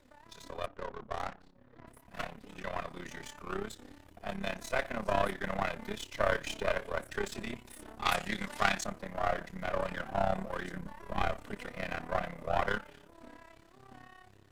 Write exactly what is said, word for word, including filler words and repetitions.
It's just a leftover box, and you don't want to lose your screws. And then second of all, you're going to want to discharge static electricity. Uh, if you can find something large, metal in your home, or even uh, put your hand on running water,